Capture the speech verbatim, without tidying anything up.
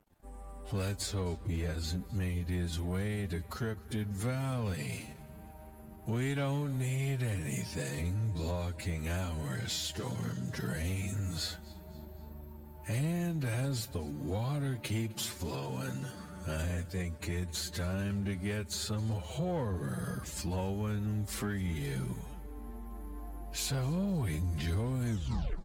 Let's hope he hasn't made his way to Cryptid Valley. We don't need anything blocking our storm drains. And as the water keeps flowing, I think it's time to get some horror flowing for you. So enjoy.